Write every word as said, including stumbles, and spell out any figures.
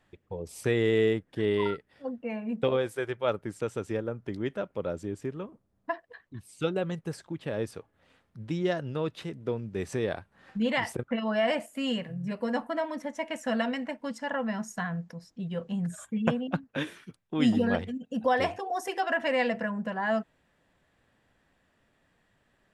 José, que Ok. todo este tipo de artistas así a la antigüita, por así decirlo, y solamente escucha eso, día, noche, donde sea. Mira, Usted te voy a decir, yo conozco una muchacha que solamente escucha a Romeo Santos y yo, ¿en serio? Uy, Y yo, le- ¿y cuál es imagínate. tu música preferida? Le pregunto a la doctora.